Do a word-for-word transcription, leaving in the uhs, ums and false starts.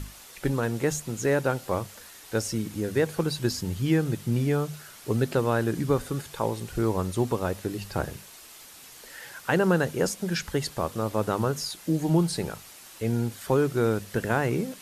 Ich bin meinen Gästen sehr dankbar, dass sie ihr wertvolles Wissen hier mit mir und mittlerweile über fünftausend Hörern so bereitwillig teilen. Einer meiner ersten Gesprächspartner war damals Uwe Munzinger. In Folge drei